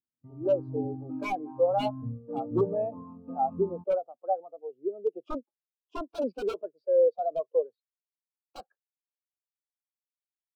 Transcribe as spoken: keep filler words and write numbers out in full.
Μου λες βουλκάνι τώρα, θα δούμε, θα δούμε τώρα τα πράγματα πώς γίνονται και τσουπ, τσουπ παίρνεις και δύο παίκτες σε σαράντα οκτώ ώρες.